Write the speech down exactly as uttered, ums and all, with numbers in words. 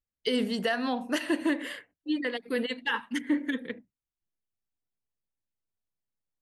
Évidemment. Qui ne la connaît pas?